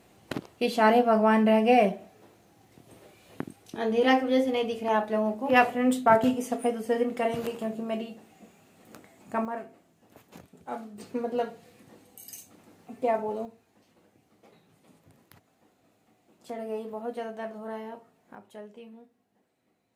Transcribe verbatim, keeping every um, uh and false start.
कि सारे भगवान रह गए। अंधेरा की वजह से नहीं दिख रहा है आप लोगों को। या फ्रेंड्स बाकी की सफाई दूसरे दिन करेंगे, क्योंकि मेरी कमर अब मतलब क्या बोलूं, चढ़ गई, बहुत ज़्यादा दर्द हो रहा है। अब अब चलती हूँ।